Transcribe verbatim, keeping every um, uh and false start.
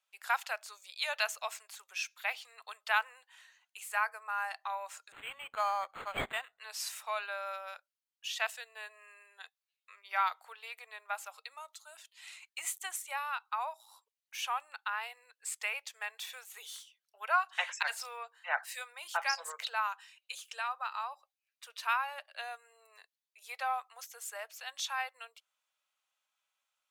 die Kraft hat, so wie ihr, das offen zu besprechen und dann, ich sage mal, auf weniger verständnisvolle Chefinnen, ja, Kolleginnen, was auch immer trifft, ist es ja auch schon ein Statement für sich, oder? Exakt. Also ja, für mich absolut. Ganz klar. Ich glaube auch total, ähm, jeder muss das selbst entscheiden und